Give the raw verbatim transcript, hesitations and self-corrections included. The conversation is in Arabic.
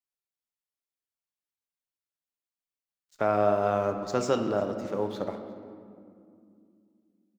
فمسلسل لطيف قوي بصراحة.